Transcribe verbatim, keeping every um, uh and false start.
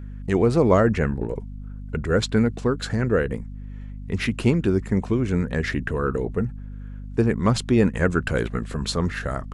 It was a large envelope, addressed in a clerk's handwriting, and she came to the conclusion, as she tore it open, that it must be an advertisement from some shop.